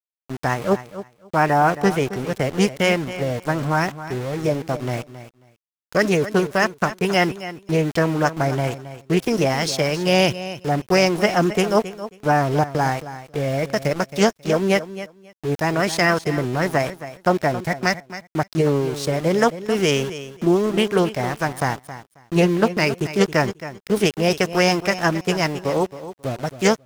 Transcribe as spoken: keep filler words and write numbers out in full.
tại Úc. Qua đó quý vị cũng có thể biết thêm về văn hóa của dân tộc này. Có nhiều phương pháp học tiếng Anh, nhưng trong loạt bài này, quý khán giả sẽ nghe, làm quen với âm tiếng Úc và lặp lại để có thể bắt chước giống nhất. Người ta nói sao thì mình nói vậy, không cần thắc mắc. Mặc dù sẽ đến lúc quý vị muốn biết luôn cả văn pháp, nhưng lúc này thì chưa cần. Quý vị nghe cho quen các âm tiếng Anh của Úc và bắt chước